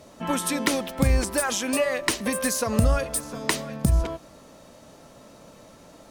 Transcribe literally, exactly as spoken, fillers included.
Пусть идут поезда, жалею, ведь ты со мной.